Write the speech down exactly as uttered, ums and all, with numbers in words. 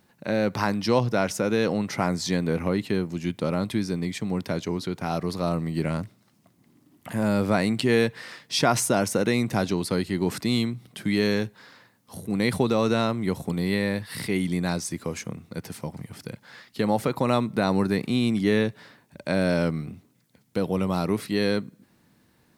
پنجاه درصد اون ترانسجندر هایی که وجود دارن توی زندگیشون مورد تجاوز و تعرض قرار میگیرن و اینکه شصت درصد این تجاوزهایی که گفتیم توی خونه خود آدم یا خونه خیلی نزدیکاشون اتفاق میفته که ما فکر کنم در مورد این یه به قول معروف یه